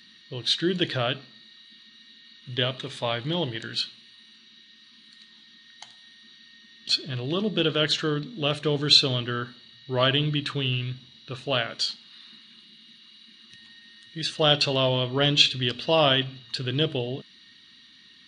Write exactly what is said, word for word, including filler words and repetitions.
We'll extrude the cut, depth of five millimeters. And a little bit of extra leftover cylinder riding between the flats. These flats allow a wrench to be applied to the nipple